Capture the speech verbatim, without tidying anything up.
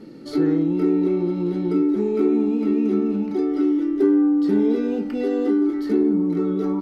Take it, take it to the Lord.